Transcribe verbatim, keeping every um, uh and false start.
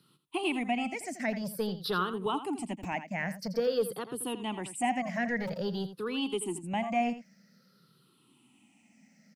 Hey everybody, this is Heidi Saint John. Welcome to the podcast. Today is episode number seven hundred eighty-three. This is Monday,